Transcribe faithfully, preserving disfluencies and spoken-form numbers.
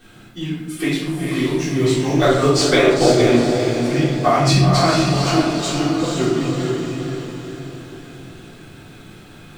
i Facebook-eventyr, som nogle gange hedder svært på det, fordi bare tit tager de to stykker